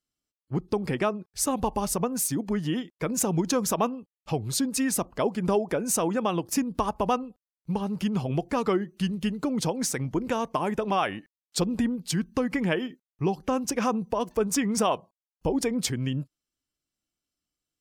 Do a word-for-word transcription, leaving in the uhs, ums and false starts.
活動期間三百八十蚊小貝耳僅售每張十蚊，紅酸枝十九件套僅售一萬六千八百蚊，萬件紅木家具件件工廠成本價大特賣，準店絕對驚喜，落單即慳百分之五十，保證全年。